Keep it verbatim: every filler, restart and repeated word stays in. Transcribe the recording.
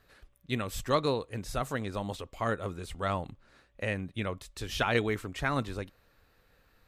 you know, struggle and suffering is almost a part of this realm. And, you know, t- to shy away from challenges, like,